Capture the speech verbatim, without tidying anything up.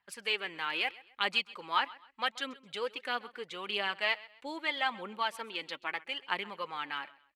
வசுதேவன் நாயர், அஜித் குமார் மற்றும் ஜோதிகாவுக்கு ஜோடியாக பூவெல்லாம் முன்வாசம் என்ற படத்தில் அறிமுகமானார்.